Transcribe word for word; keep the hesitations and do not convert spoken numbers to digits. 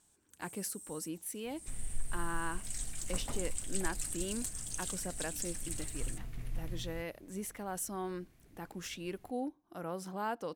aké sú pozície a ešte nad tým, ako sa pracuje v í té firme. Takže získala som takú šírku, rozhľad o